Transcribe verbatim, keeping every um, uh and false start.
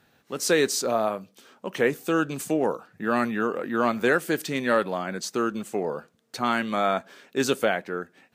Let's say it's uh, okay, third and four. You're on your you're on their fifteen-yard line. It's third and four. Time uh, is a factor.